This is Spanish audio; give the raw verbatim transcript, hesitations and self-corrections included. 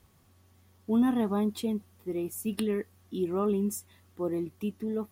Una revancha entre Ziggler y Rollins por el título